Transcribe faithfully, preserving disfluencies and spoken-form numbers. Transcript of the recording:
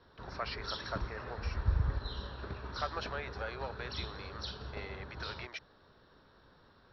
תרופה שהיא חתיכת כאב ראש. חד משמעית, והיו הרבה דיונים אה, בדרגים